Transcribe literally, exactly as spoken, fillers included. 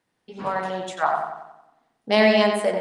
more neutral. Mary Ann said,